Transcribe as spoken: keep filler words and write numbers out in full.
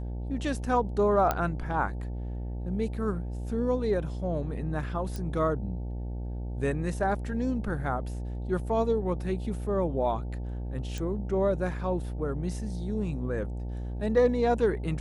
You just help Dora unpack and make her thoroughly at home in the house and garden. Then this afternoon, perhaps, your father will take you for a walk and show Dora the house where Missus Ewing lived and any other interesting